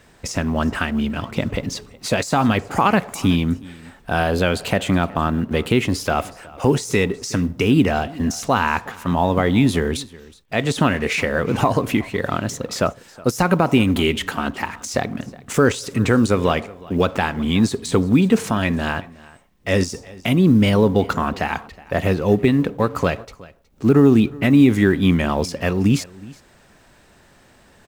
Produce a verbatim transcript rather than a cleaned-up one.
send one-time email campaigns. So I saw my product team, uh, as I was catching up on vacation stuff, posted some data in Slack from all of our users. I just wanted to share it with all of you here, honestly. So let's talk about the engaged contact segment. First, in terms of like what that means. So we define that as any mailable contact that has opened or clicked literally any of your emails at least